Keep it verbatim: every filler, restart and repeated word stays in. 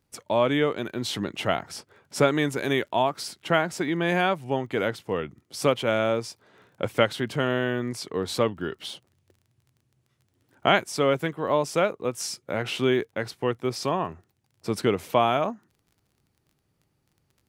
It's audio and instrument tracks. So that means any aux tracks that you may have won't get exported, such as effects returns or subgroups. All right, so I think we're all set. Let's actually export this song. So let's go to File,